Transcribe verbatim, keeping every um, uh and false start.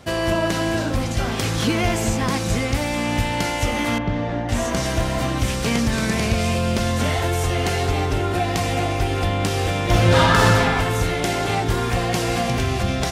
Yes, I dance in the rain, dancing in the rain, dancing in the rain.